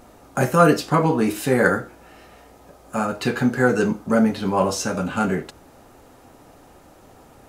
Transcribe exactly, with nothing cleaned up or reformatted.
I thought it's probably fair uh, to compare the Remington Model seven hundred